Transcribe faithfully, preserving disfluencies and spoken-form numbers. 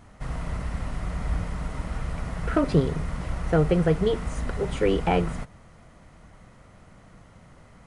Protein, so things like meats, poultry, eggs,